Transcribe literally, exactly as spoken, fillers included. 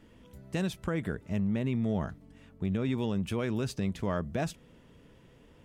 Dennis Prager, and many more. We know you will enjoy listening to our best